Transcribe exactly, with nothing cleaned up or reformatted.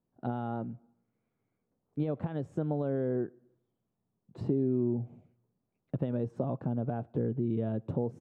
Um, you know, kind of similar to, if anybody saw kind of after the uh, Tulsa